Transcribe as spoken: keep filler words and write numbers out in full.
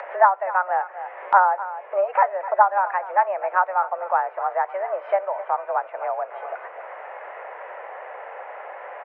知道对方的呃，你一开始不知道对方开局，那你也没看到对方后面过来的情况之下，其实你先裸双是完全没有问题的。